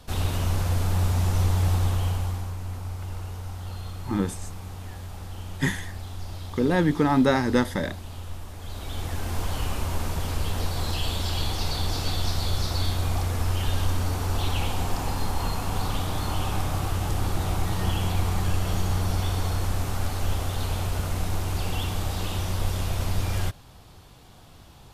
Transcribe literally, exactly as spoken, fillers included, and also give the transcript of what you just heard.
بس كلها بيكون عندها أهدافها يعني.